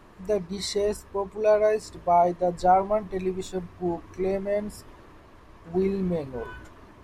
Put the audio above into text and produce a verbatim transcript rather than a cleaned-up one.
The dishes, popularized by the German television cook Clemens Wilmenrod.